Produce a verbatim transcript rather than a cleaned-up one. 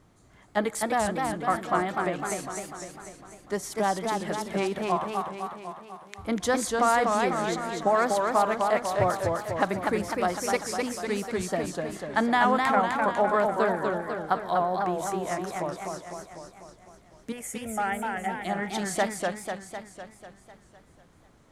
and expanding our client base. This strategy has paid off. In just five years, forest product exports have increased by sixty-three percent and now account for over a third of all B C exports. B C mining and energy sector